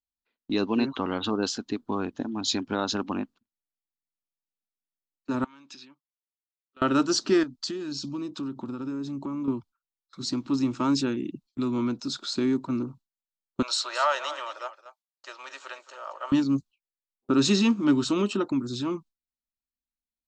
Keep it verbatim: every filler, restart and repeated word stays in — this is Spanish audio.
Y es Sí, bonito hablar sobre este tipo de temas, siempre va a ser bonito. claramente sí. La verdad es que sí, es bonito recordar de vez en cuando sus tiempos de infancia y los momentos que usted vio cuando, cuando estudiaba de niño, ¿verdad? Que es muy diferente a ahora mismo. Pero sí, sí, me gustó mucho la conversación.